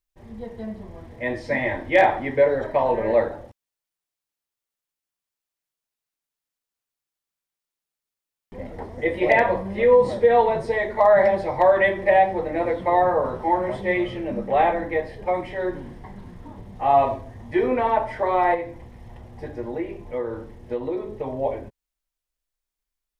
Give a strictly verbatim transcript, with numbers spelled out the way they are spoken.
You get them to work. And sand. Yeah, you better have called an alert. If you have a fuel spill, let's say a car has a hard impact with another car or a corner station and the bladder gets punctured, uh, do not try to delete or dilute the water.